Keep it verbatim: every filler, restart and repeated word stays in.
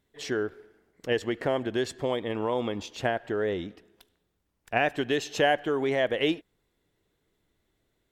Sure, as we come to this point in Romans chapter eight, after this chapter we have eight